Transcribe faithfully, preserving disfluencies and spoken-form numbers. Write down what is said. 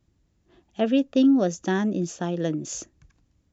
everything was done in silence